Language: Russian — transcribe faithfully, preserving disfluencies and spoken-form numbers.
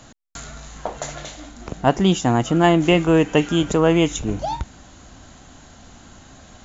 отлично начинаем бегают такие человечки